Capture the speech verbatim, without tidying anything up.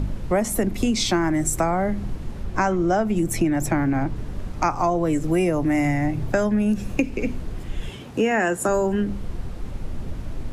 Rest in peace, shining star. I love you, Tina Turner. I always will, man. Feel me? Yeah, so